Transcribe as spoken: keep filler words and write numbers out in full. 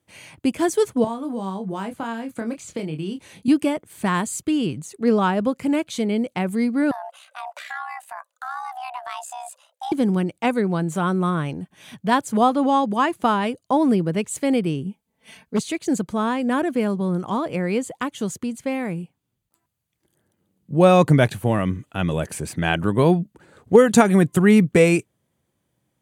Because with wall-to-wall Wi-Fi from Xfinity, you get fast speeds, reliable connection in every room, and power for all of your devices, even when everyone's online. That's wall-to-wall Wi-Fi only with Xfinity. Restrictions apply, not available in all areas. Actual speeds vary. Welcome back to Forum. I'm Alexis Madrigal. We're talking with three Bay